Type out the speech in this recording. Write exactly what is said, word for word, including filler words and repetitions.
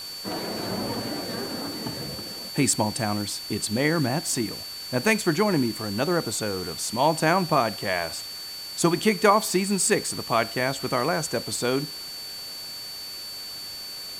Hey, small towners, it's Mayor Matt Seal, and thanks for joining me for another episode of Small Town Podcast. So we kicked off season six of the podcast with our last episode,